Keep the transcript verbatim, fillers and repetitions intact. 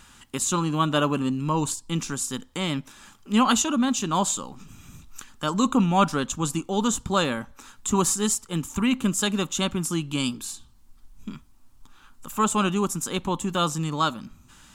It's certainly the one that I would have been most interested in. You know, I should have mentioned also that Luka Modric was the oldest player to assist in three consecutive Champions League games. Hmm. The first one to do it since April two thousand eleven.